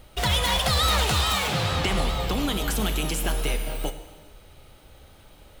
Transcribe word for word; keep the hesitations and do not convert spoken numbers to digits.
でもどんなにクソな現実だって